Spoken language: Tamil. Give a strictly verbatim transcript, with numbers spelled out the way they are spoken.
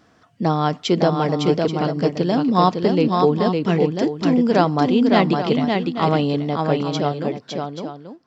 நான் அச்சுதம் அடைஞ்சதுக்கு பக்கத்துல மாப்பிள்ளை போல படுத்து தூங்குற மாதிரி நடிக்கிறேன். அவன் என்ன கடிச்சா கடிச்சாலும்